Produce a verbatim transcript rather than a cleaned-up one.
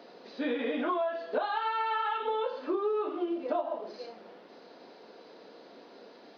Si no estamos juntos